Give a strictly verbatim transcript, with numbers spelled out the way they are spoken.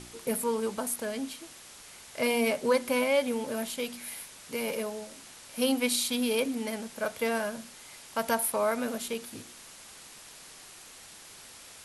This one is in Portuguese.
evoluiu bastante. É, o Ethereum, eu achei que é, eu reinvesti ele, né, na própria plataforma, eu achei que